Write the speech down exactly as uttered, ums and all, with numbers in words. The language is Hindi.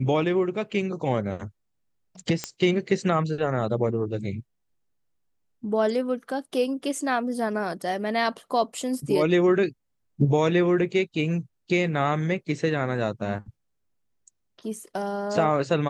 बॉलीवुड का किंग कौन है? किस किंग किस नाम से जाना जाता है बॉलीवुड का किंग? बॉलीवुड का किंग किस नाम से जाना होता है? मैंने आपको ऑप्शंस दिए थे। बॉलीवुड बॉलीवुड के किंग के नाम में किसे जाना जाता है? किस अ, सा- सलमान